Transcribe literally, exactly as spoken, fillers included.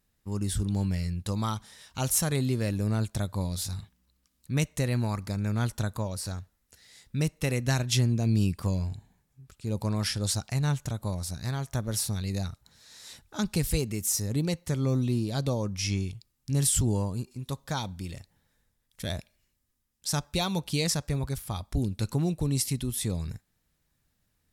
sul momento, ma alzare il livello è un'altra cosa, mettere Morgan è un'altra cosa, mettere Dargen D'Amico, chi lo conosce lo sa, è un'altra cosa, è un'altra personalità. Anche Fedez, rimetterlo lì ad oggi nel suo intoccabile, cioè sappiamo chi è, sappiamo che fa, punto, è comunque un'istituzione.